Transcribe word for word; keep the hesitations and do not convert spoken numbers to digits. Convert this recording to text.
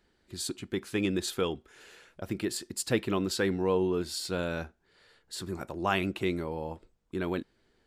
is such a big thing in this film. I think it's it's taken on the same role as uh, something like The Lion King, or, you know, when